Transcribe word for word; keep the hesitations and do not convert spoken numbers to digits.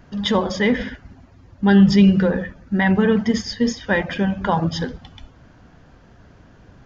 Joseph Munzinger, member of the Swiss Federal Council.